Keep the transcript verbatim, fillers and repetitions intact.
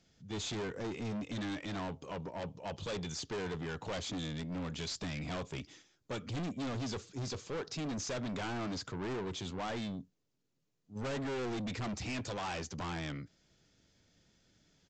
this year, in in a, and I'll, I'll I'll play to the spirit of your question and ignore just staying healthy. But can you, you know, he's a he's a fourteen and seven guy on his career, which is why you regularly become tantalized by him.